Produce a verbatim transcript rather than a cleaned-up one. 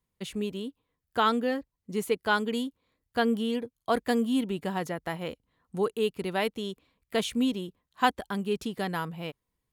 کشمیری کانگڑ جسے کانگڑی، کنگیڑ اور کنگیر بھی کہا جاتا ہے وہ ایک روایتی کشمیری ہتھ انگیٹھی کا نام ہے۔